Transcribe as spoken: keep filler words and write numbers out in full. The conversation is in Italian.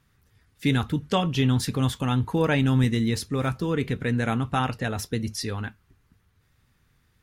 Fino a tutt'oggi non si conoscono ancora i nomi degli esploratori che prenderanno parte alla spedizione.